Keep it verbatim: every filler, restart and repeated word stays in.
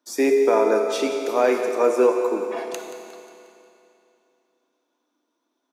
C'est par la Chick Dry Razor Co.